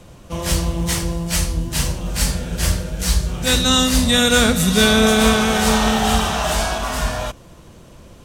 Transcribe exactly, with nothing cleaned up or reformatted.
دلم گرفته